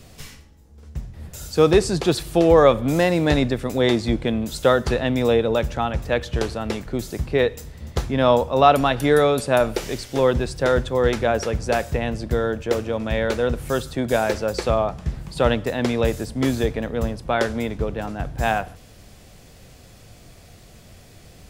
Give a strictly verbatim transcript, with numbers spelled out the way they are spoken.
So this is just four of many, many different ways you can start to emulate electronic textures on the acoustic kit. You know, a lot of my heroes have explored this territory, guys like Zach Danziger, Jojo Mayer. They're the first two guys I saw starting to emulate this music, and it really inspired me to go down that path.